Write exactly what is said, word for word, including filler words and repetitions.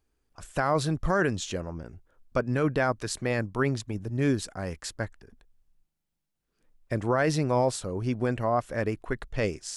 A thousand pardons, gentlemen, but no doubt this man brings me the news I expected." And rising also, he went off at a quick pace,